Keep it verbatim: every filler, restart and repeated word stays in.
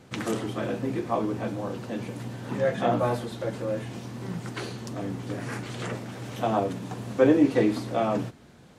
composer site, I think it probably would have more attention. It actually um, involves with speculation. I understand. Uh, but in any case, um,